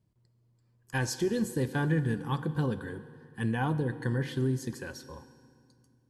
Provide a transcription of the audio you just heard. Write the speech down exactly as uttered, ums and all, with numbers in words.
As students, they founded an a cappella group, and now they're commercially successful.